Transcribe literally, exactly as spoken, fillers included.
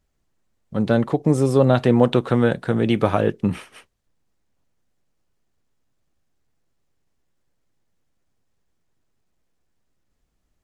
Und dann gucken sie so nach dem Motto, können wir, können wir die behalten?